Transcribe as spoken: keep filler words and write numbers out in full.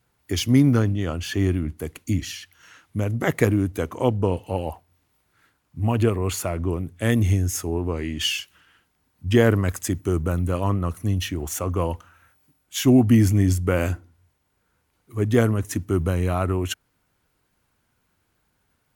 és mindannyian sérültek is, mert bekerültek abba a Magyarországon enyhén szólva is gyermekcipőben, de annak nincs jó szaga, showbizniszbe, vagy gyermekcipőben járó